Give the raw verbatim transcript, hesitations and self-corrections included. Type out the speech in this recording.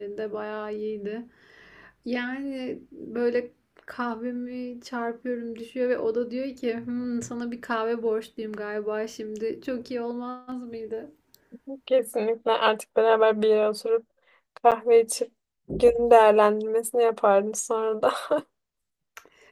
de bayağı iyiydi. Yani böyle kahvemi çarpıyorum düşüyor ve o da diyor ki "Hmm, sana bir kahve borçluyum galiba şimdi. Çok iyi olmaz mıydı?" Kesinlikle artık beraber bir yere oturup kahve içip gün değerlendirmesini yapardık sonra da.